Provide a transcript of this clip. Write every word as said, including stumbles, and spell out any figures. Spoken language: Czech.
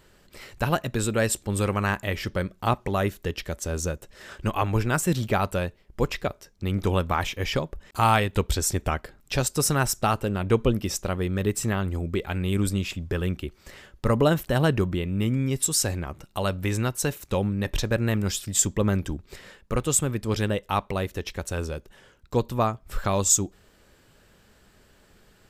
Tahle epizoda je sponzorovaná e-shopem uplife tečka cé zet. No a možná si říkáte, počkat, není tohle váš e-shop? A je to přesně tak. Často se nás ptáte na doplňky stravy, medicinální houby a nejrůznější bylinky. Problém v téhle době není něco sehnat, ale vyznat se v tom nepřeberné množství suplementů. Proto jsme vytvořili uplife tečka cé zet. Kotva v chaosu.